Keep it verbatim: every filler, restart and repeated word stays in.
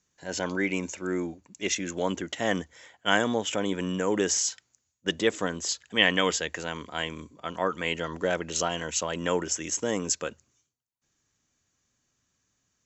as I'm reading through issues one through ten, and I almost don't even notice the difference. I mean, I notice it because I'm I'm an art major, I'm a graphic designer, so I notice these things, but